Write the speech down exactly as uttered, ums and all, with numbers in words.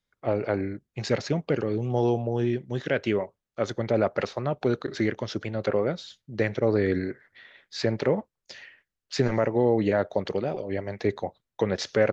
al, al inserción, pero de un modo muy, muy creativo. Haz de cuenta, la persona puede co- seguir consumiendo drogas dentro del centro, sin embargo, ya controlado, obviamente con, con expertos